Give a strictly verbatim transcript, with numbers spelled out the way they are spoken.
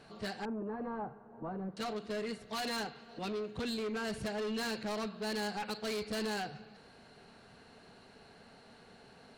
أمننا ونكرت رزقنا ومن كل ما سألناك ربنا أعطيتنا.